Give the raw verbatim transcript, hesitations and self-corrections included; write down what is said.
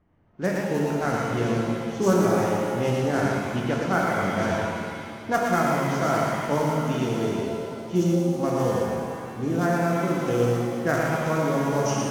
และคนข้างเคียงส่วนหลายแม่นยากที่จะคาดการณ์ได้นักข่าวแห่งชาติของ วี โอ เอ คิม มาโนมีรายงานเพิ่มเติมจากนครหลวงวอชิงตัน